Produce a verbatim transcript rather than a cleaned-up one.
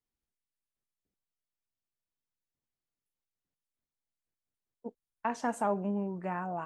Achasse algum lugar lá